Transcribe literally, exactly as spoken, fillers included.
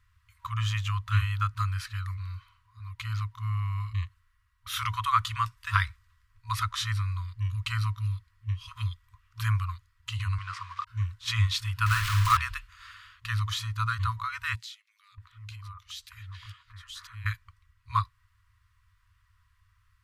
苦しい状態だったんですけれども、あの継続することが決まって、はい、まあ、昨シーズンのこう継続をほぼ全部の企業の皆様が支援していただいたおかげで、継続していただいたおかげでチームが継続して、そしてまあ